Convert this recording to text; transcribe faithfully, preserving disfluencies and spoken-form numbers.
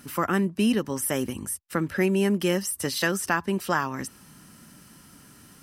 for unbeatable savings, from premium gifts to show-stopping flowers.